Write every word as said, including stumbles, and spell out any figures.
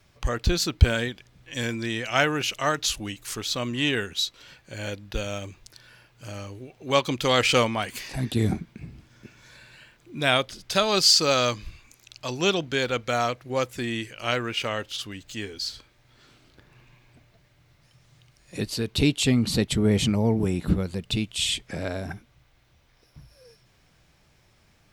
participate in the Irish Arts Week for some years. And uh, uh, welcome to our show, Mike. Thank you. Now, t- tell us uh, a little bit about what the Irish Arts Week is. It's a teaching situation all week where they teach uh,